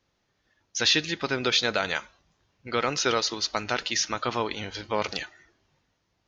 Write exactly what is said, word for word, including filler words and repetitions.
Zasiedli potem do śniadania. Gorący rosół z pantarki smakował im wybornie.